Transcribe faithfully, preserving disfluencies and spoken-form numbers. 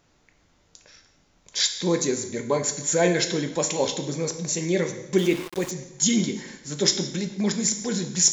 Что тебе, Сбербанк специально, что ли, послал, чтобы из нас, пенсионеров, блядь, платить деньги за то, что, блядь, можно использовать без